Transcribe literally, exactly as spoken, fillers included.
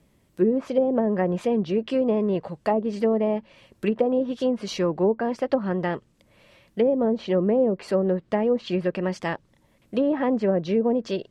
ブルース・レーマンがにせんじゅうきゅうねんに国会議事堂でブリタニー・ヒギンス氏を強姦したと判断。レーマン氏の名誉毀損の訴えを退けました。リー判事はじゅうごにち、